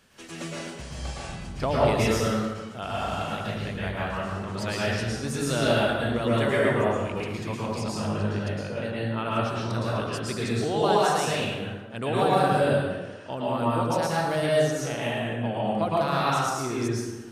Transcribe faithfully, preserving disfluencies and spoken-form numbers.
Joel Pearson, uh, I think back on conversations. This is a very relevant week to talk about someone in artificial intelligence, because all I've seen and all I've heard on my WhatsApp threads and on podcasts is